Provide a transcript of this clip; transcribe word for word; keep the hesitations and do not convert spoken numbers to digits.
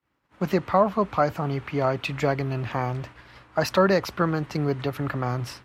With a powerful Python A P I to Dragon in hand, I started experimenting with different commands.